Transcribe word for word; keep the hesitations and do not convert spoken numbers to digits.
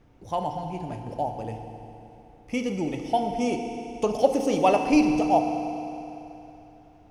เข้ามาห้องพี่ทำไมหนูออกไปเลยพี่จะอยู่ในห้องพี่จนครบสิบสี่วันแล้วพี่ถึงจะออก